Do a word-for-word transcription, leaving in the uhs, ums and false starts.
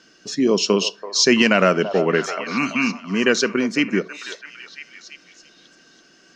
ociosos se llenará de pobreza. Mm-hmm. Mira ese principio.